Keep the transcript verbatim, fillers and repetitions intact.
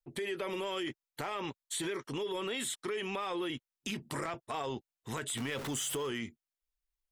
передо мной. Там сверкнул он искрой малой и пропал во тьме пустой.